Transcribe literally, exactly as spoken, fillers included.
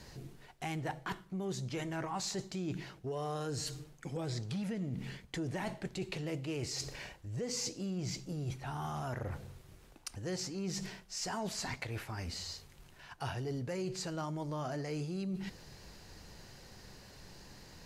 And the utmost generosity was, was given to that particular guest. This is ithar. This is self-sacrifice. Ahlul Bayt, salamullah alayhim,